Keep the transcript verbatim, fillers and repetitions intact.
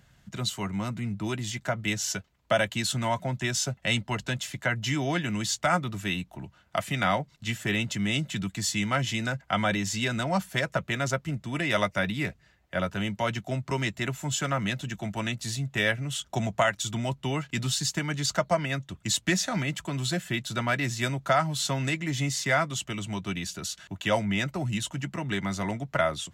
transformando em dores de cabeça. Para que isso não aconteça, é importante ficar de olho no estado do veículo. Afinal, diferentemente do que se imagina, a maresia não afeta apenas a pintura e a lataria. Ela também pode comprometer o funcionamento de componentes internos, como partes do motor e do sistema de escapamento, especialmente quando os efeitos da maresia no carro são negligenciados pelos motoristas, o que aumenta o risco de problemas a longo prazo.